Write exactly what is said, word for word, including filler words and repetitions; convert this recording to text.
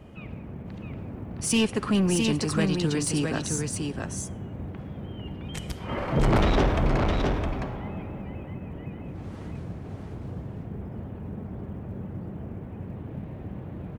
See if the Queen Regent is ready to receive us. To receive us.